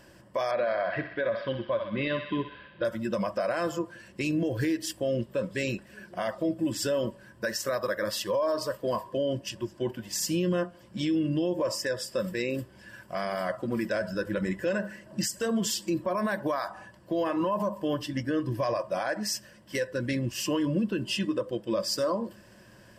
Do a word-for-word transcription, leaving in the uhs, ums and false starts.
para a recuperação do pavimento da Avenida Matarazzo, em Morretes com também a conclusão da Estrada da Graciosa, com a ponte do Porto de Cima e um novo acesso também à comunidade da Vila Americana. Estamos em Paranaguá com a nova ponte ligando Valadares, que é também um sonho muito antigo da população.